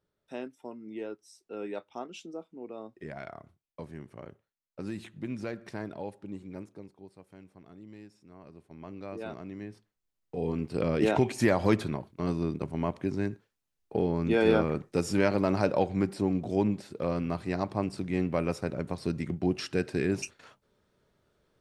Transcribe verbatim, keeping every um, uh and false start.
Fan von jetzt äh, japanischen Sachen, oder? Ja, ja, auf jeden Fall. Also ich bin seit klein auf, bin ich ein ganz, ganz großer Fan von Animes, ne? Also von Mangas Ja, und Animes. Und äh, ich ja, gucke sie ja heute noch, ne? Also davon mal abgesehen. Und ja, ja, äh, das wäre dann halt auch mit so einem Grund, äh, nach Japan zu gehen, weil das halt einfach so die Geburtsstätte ist.